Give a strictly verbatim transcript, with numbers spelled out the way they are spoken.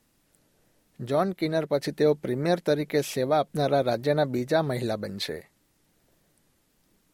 John કિનર પછી તેઓ premier તરીકે સેવા આપનારા રાજ્યના બીજા મહિલા બનશે.